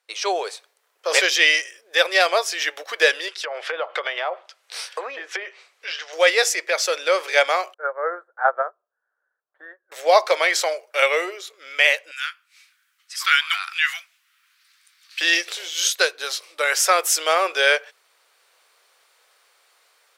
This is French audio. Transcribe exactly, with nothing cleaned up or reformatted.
des choses. Parce mais... que j'ai, dernièrement, j'ai beaucoup d'amis qui ont fait leur coming out. Oui. Et, je voyais ces personnes-là vraiment heureuses avant. Puis voir comment ils sont heureuses maintenant, c'est un autre niveau. Puis juste de, de, d'un sentiment de...